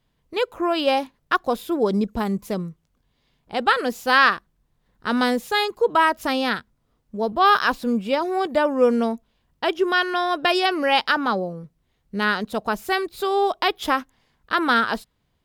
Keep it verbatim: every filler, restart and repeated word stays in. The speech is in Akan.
ne koroyɛ akɔ so wɔ nnipa ntam. Ɛba no saa a, amansan kubaatan a wɔbɔ asomdwoeɛ ho dawuro no adwuma no bɛyɛ mmerɛ ama wɔn, na ntɔkwasɛm to atwa ama as